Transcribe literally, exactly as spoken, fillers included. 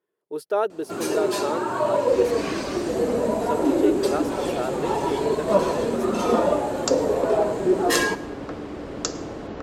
उस्ताद बिस्मिल्लाह खान भारतीय संगीत के समूचे क्लास प्रसार में एक मिनट की उपस्थिति